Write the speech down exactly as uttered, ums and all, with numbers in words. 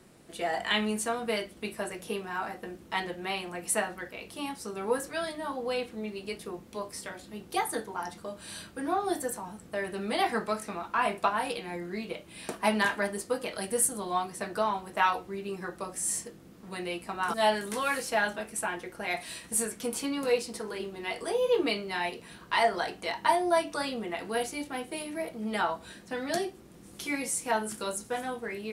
yet. I mean, some of it because it came out at the end of May, and like I said, I was working at camp, so there was really no way for me to get to a bookstore, so I guess it's logical. But normally it's this author, the minute her books come out, I buy it and I read it. I have not read this book yet. Like, this is the longest I've gone without reading her books when they come out. That is Lord of Shadows by Cassandra Clare. This is a continuation to Lady Midnight. Lady Midnight, I liked it. I liked Lady Midnight. Was it my favorite? No. So I'm really curious to see how this goes. It's been over a year.